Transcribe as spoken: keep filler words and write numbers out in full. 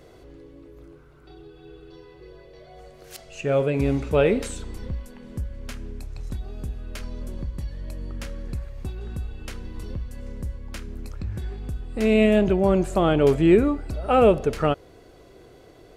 Shelving in place. And one final view of the prime.